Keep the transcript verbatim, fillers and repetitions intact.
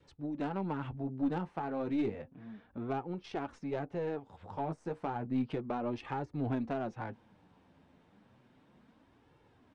بودن و محبوب بودن فراریه ام. و اون شخصیت خاص فردی که براش هست مهمتر از هر